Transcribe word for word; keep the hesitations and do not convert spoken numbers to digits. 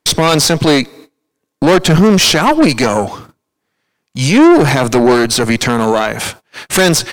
respond simply, Lord, to whom shall we go? You have the words of eternal life. Friends,